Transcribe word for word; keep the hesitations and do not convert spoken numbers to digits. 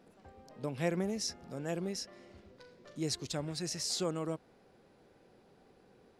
don Gérmenes, don Hermes, y escuchamos ese sonoro